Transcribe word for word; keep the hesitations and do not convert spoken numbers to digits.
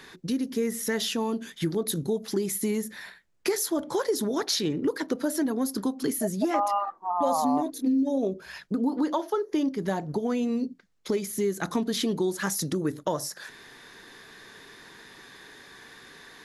D D K's session, you want to go places. Guess what? God is watching. Look at the person that wants to go places yet does not know. We, we often think that going places, accomplishing goals has to do with us.